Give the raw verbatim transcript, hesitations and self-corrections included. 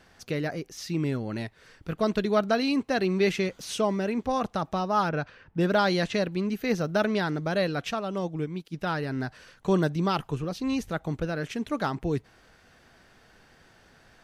Kvaratskhelia e Simeone. Per quanto riguarda l'Inter, invece Sommer in porta, Pavard, De Vrij, Acerbi in difesa, Darmian, Barella, Çalhanoğlu e Mkhitaryan con Di Marco sulla sinistra a completare il centrocampo.